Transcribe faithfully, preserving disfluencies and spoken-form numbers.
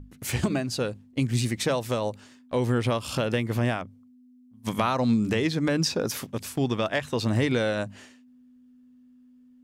veel mensen, inclusief ik zelf wel, over zag uh, denken van ja, waarom deze mensen? Het, het voelde wel echt als een hele